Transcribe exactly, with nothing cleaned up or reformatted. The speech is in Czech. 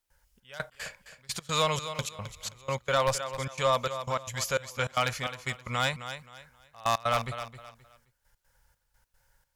Jak bys tu sezónu, sezónu, která vlastně skončila bez toho, aniž byste hráli finálový turnaj, a rád bych